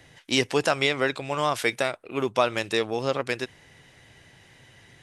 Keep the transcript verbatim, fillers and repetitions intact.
Y después también ver cómo nos afecta grupalmente. Vos de repente